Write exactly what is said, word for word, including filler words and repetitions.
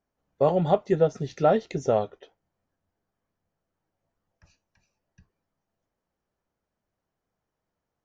Warum habt ihr das nicht gleich gesagt?